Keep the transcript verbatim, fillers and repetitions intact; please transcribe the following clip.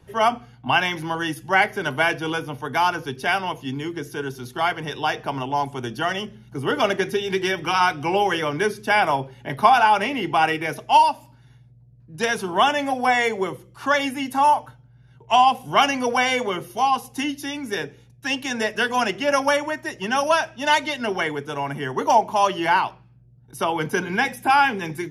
from. My name's Maurice Braxton. Evangelism for God is the channel. If you're new, consider subscribing, hit like, coming along for the journey, because we're going to continue to give God glory on this channel and call out anybody that's off, that's running away with crazy talk, off running away with false teachings and thinking that they're going to get away with it. You know what? You're not getting away with it on here. We're going to call you out. So until the next time, then to